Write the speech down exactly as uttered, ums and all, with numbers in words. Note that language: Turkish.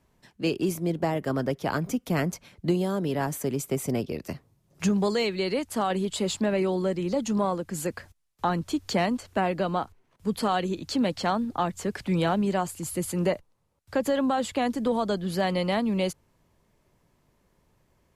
Ve İzmir Bergama'daki antik kent Dünya Mirası listesine girdi. Cumbalı evleri, tarihi çeşme ve yollarıyla Cumalı Kızık. Antik kent Bergama. Bu tarihi iki mekan artık Dünya Miras listesinde. Katar'ın başkenti Doha'da düzenlenen UNESCO